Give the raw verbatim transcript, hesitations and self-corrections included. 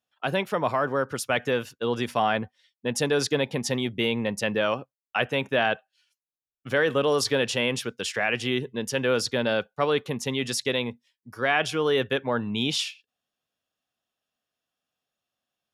I think from a hardware perspective, it'll do fine. Nintendo's going to continue being Nintendo. I think that very little is going to change with the strategy. Nintendo is going to probably continue just getting gradually a bit more niche.